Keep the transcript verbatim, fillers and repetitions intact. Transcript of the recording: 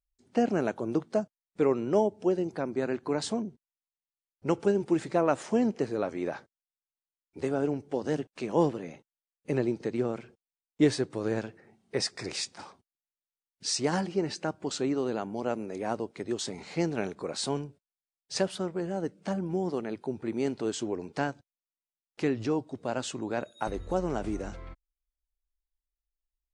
externa en la conducta, pero no pueden cambiar el corazón. No pueden purificar las fuentes de la vida. Debe haber un poder que obre en el interior, y ese poder es Cristo. Si alguien está poseído del amor abnegado que Dios engendra en el corazón, se absorberá de tal modo en el cumplimiento de su voluntad que el yo ocupará su lugar adecuado en la vida